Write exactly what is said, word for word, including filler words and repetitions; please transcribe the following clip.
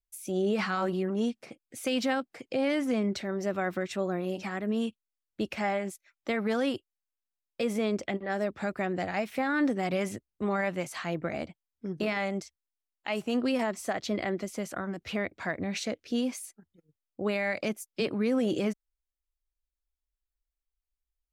see how unique Sage Oak is in terms of our Virtual Learning Academy, because there really isn't another program that I found that is more of this hybrid. Mm-hmm. And I think we have such an emphasis on the parent partnership piece, mm-hmm. where it's it really is